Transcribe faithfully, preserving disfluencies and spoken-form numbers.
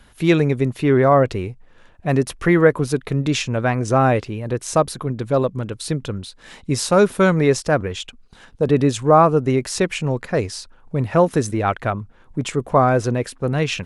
feeling of inferiority, and its prerequisite condition of anxiety and its subsequent development of symptoms is so firmly established that it is rather the exceptional case, when health is the outcome, which requires an explanation.